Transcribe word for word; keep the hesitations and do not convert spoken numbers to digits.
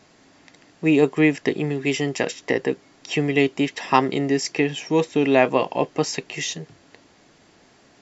we agree with the immigration judge that the cumulative harm in this case rose to the level of persecution